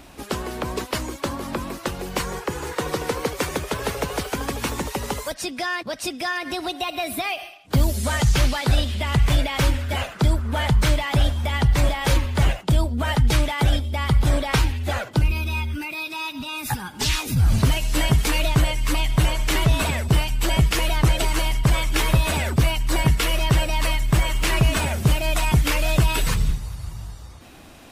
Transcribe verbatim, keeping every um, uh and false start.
What you gonna, what you gonna do with that dessert? Do what, do what, dee da, dee da, dee da. Do what, do da, dee da, do da, dee da. Do what, do da, dee da, do da, da. Murder that, murder that, dance floor, dance floor. Make, make, murder, make, make, make, murder that. Make, make, murder, murder, make, make, murder that. Make, make, murder, murder, make, make, murder that. Murder that, murder that.